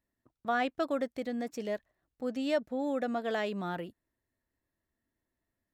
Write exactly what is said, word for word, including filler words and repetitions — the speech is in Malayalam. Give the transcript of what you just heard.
വായ്പ കൊടുത്തിരുന്ന ചിലർ പുതിയ ഭൂഉടമകളായി മാറി.